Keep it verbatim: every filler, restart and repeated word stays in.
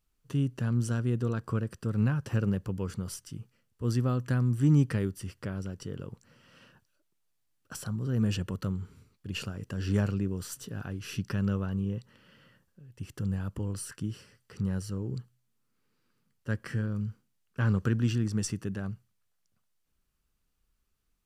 Ty tam zaviedol ako rektor nádherné pobožnosti. Pozýval tam vynikajúcich kázateľov. A samozrejme, že potom prišla aj tá žiarlivosť a aj šikanovanie týchto neapolských kňazov. Tak áno, priblížili sme si teda